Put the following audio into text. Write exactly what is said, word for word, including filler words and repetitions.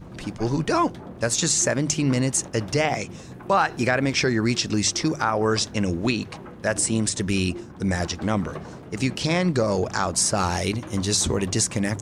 people who don't. That's just seventeen minutes a day. But you gotta make sure you reach at least two hours in a week. That seems to be the magic number. If you can go outside and just sort of disconnect